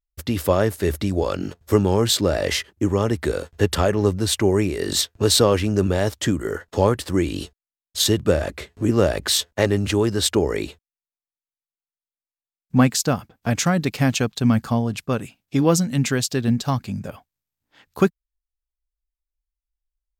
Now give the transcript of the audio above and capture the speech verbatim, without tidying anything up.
fifty-five fifty-one. From r slash erotica, the title of the story is Massaging the Math Tutor, Part three. Sit back, relax, and enjoy the story. Mike, stop. I tried to catch up to my college buddy. He wasn't interested in talking, though. Quick.